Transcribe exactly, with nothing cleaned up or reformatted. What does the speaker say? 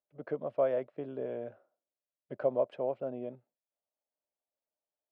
bekymret for, at jeg ikke vil, øh, vil komme op til overfladen igen.